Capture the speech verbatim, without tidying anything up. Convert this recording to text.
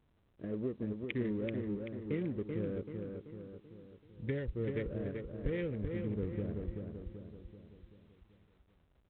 I witnessed true uh, in the church, therefore uh, failing to do their job.